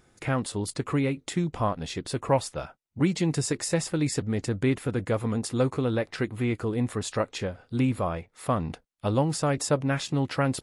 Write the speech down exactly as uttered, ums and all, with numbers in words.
councils to create two partnerships across the region to successfully submit a bid for the government's Local Electric Vehicle Infrastructure (LEVI) fund, alongside subnational transport